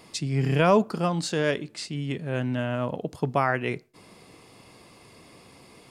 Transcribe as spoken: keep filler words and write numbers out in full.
Ik zie rouwkransen, ik zie een uh, opgebaarde